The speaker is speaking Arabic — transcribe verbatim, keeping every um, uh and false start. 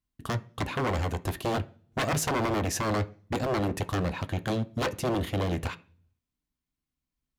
قد حول هذا التفكير وأرسل لنا رسالة بأن الانتقام الحقيقي يأتي من خلال تحقيق